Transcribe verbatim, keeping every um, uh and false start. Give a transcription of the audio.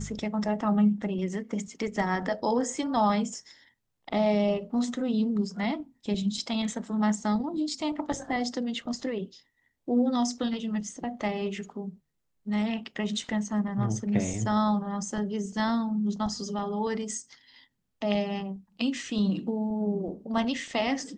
você quer contratar uma empresa terceirizada ou se nós é, construímos, né? Que a gente tem essa formação, a gente tem a capacidade também de construir o nosso planejamento estratégico, né? Para a gente pensar na nossa Ok. missão, na nossa visão, nos nossos valores. É, enfim, o, o manifesto